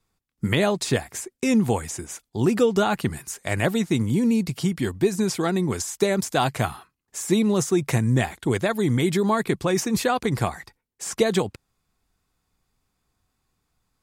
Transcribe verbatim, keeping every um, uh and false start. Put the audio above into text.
Mail checks, invoices, legal documents, and everything you need to keep your business running with Stamps dot com. Seamlessly connect with every major marketplace and shopping cart. Schedule